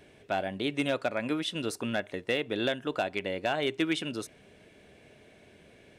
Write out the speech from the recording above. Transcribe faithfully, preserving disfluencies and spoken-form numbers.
చెప్పారండి. దీని యొక్క రంగు విషయం చూసుకున్నట్లయితే బెల్లంట్లు కాకిడేగా, ఎత్తు విషయం చూసు